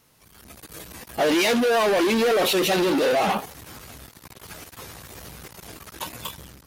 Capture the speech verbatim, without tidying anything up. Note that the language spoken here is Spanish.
Adrián llegó a Bolivia a los seis años de edad.